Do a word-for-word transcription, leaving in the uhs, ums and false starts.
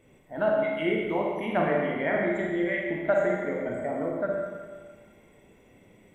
है ना। ये एक दो तीन हमें दिए गए हैं, नीचे दिए गए कुत्ता से प्रयोग करते हैं हम लोग तक